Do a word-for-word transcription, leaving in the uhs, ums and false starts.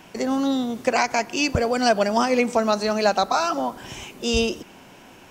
Tiene un crack aquí, pero bueno, le ponemos ahí la información y la tapamos. Y